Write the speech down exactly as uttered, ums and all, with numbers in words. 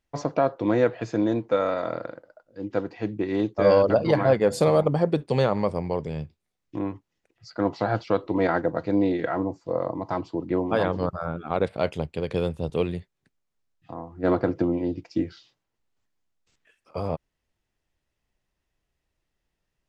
الوصفة بتاع التومية، بحيث ان انت انت بتحب ايه ت- اه لا، تاكله اي معاك. حاجه، بس انا انا بحب التوميه عامه برضه يعني. مم. بس كانوا بصراحة شوية تومية عجب، كأني عامله في مطعم سور، جيبه اه من يا على عم، طول. انا عارف اكلك كده كده، انت هتقول لي. اه، ياما اكلت من ايدي كتير. اه